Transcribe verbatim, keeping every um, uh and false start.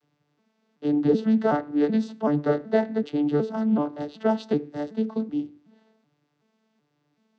In this regard, we are disappointed that the changes are not as drastic as they could be.